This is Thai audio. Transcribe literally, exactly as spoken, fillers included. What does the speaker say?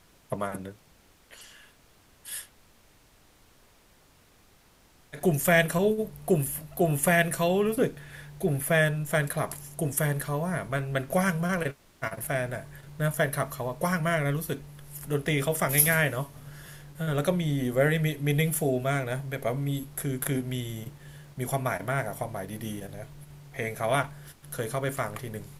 ประมาณนั้นแต่กลุ่มแฟนเขากลุ่มกลุ่มแฟนเขารู้สึกกลุ่มแฟนแฟนคลับกลุ่มแฟนเขาอ่ะมันมันกว้างมากเลยฐานแฟนอ่ะนะแฟนคลับเขาอ่ะกว้างมากนะรู้สึกดนตรีเขาฟังง่ายๆเนาะเออแล้วก็มี very meaningful มากนะแบบว่ามีคือคือมีมีความหมายมากอะความหมายดีๆอะนะเพลงเขาอะเคยเข้าไปฟังทีหนึ่ง